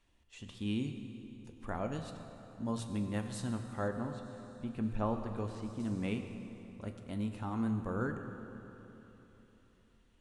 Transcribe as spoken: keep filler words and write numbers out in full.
Should he, the proudest, most magnificent of cardinals, be compelled to go seeking a mate like any common bird?